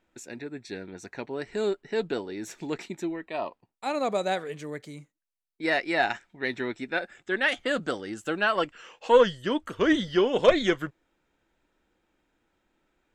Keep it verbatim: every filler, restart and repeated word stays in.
enter the gym as a couple of hill hillbillies looking to work out. I don't know about that, Ranger Wiki. Yeah, yeah, Ranger Wiki. That they're not hillbillies. They're not like, hi yo, hi yo, hi everybody.